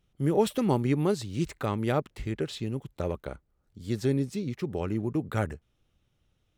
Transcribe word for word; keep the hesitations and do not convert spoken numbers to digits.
مےٚ اوس نہٕ ممبیی منٛز یتھۍ کامیاب تھیٹر سینُک توقع، یہ زٲنِتھ ز یہ چھ بالی ووڈک گڑ۔